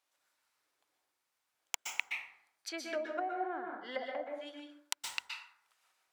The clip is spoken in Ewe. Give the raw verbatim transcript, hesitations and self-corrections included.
Tsidoƒe hã le edzi.